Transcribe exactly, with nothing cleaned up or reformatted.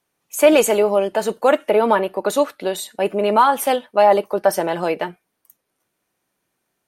Sellisel juhul tasub korteri omanikuga suhtlus vaid minimaalsel vajalikul tasemel hoida.